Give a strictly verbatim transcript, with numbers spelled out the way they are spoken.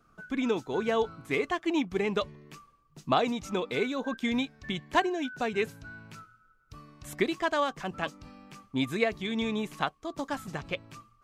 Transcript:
っぷりのゴーヤを贅沢にブレンド。毎日の栄養補給にぴったりの一杯です。作り方は簡単。水や牛乳にさっと溶かすだけ。